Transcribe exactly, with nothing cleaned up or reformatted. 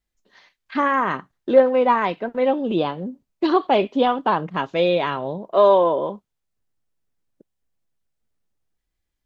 ถ้าเลือกไม่ได้ก็ไม่ต้องเลี้ยงก็ไปเที่ยวตามคาเฟ่เอาโอ้